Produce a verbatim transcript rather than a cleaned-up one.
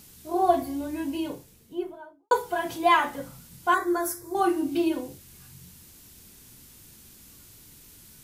Родину любил и врагов проклятых под Москвою бил.